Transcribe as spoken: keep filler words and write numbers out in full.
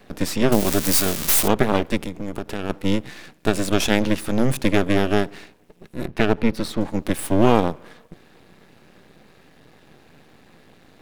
oder diese Vorbehalte gegenüber Therapie, dass es wahrscheinlich vernünftiger wäre, Therapie zu suchen, bevor